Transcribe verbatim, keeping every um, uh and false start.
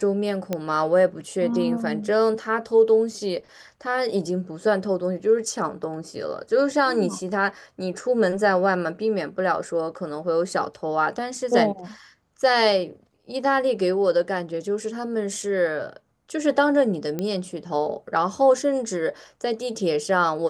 周面孔吗？我也不确定。反哦，正他偷东西，他已经不算偷东西，就是抢东西了。就像你其他，你出门在外嘛，避免不了说可能会有小偷啊。但是在对，在意大利给我的感觉就是他们是就是当着你的面去偷，然后甚至在地铁上，我